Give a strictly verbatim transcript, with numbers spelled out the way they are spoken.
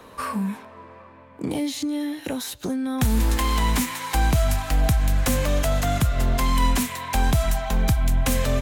Něžně rozplynou.